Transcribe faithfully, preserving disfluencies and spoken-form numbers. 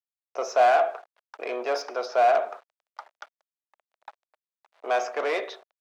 the sap, ingest the sap, masquerade